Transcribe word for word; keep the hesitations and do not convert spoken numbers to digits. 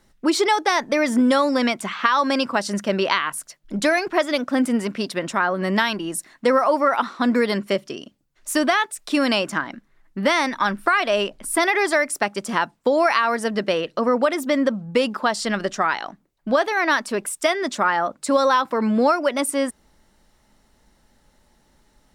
We should note that there is no limit to how many questions can be asked. During President Clinton's impeachment trial in the nineties, there were over one hundred fifty. So that's Q and A time. Then, on Friday, senators are expected to have four hours of debate over what has been the big question of the trial: whether or not to extend the trial to allow for more witnesses